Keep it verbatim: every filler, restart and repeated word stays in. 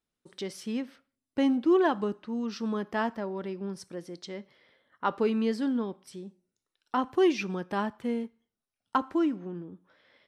Succesiv, pendula bătu jumătatea orei unsprezece, apoi miezul nopții, apoi jumătate, apoi unu.